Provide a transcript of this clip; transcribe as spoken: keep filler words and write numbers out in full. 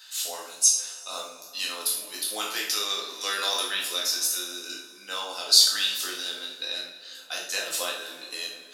performance. Um, you know, it's it's one thing to learn all the reflexes, to know how to screen for them and, and identify them in